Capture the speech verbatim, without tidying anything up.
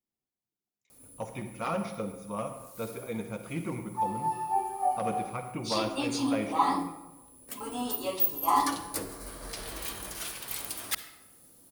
Auf dem Plan stand zwar, dass wir eine Vertretung bekommen, aber de facto war es ein Freispiel.